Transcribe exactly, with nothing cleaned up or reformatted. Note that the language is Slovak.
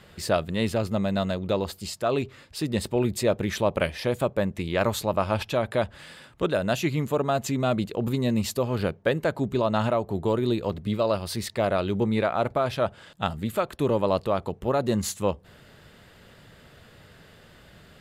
sa v nej zaznamenané udalosti stali, si dnes polícia prišla pre šéfa Penty Jaroslava Haščáka. Podľa našich informácií má byť obvinený z toho, že Penta kúpila nahrávku Gorily od bývalého siskára Ľubomíra Arpáša a vyfakturovala to ako poradenstvo.